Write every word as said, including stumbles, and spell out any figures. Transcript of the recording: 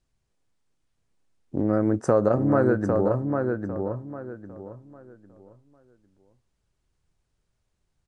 Não é muito saudável, Não é mas é muito de boa. saudável, mas é de boa.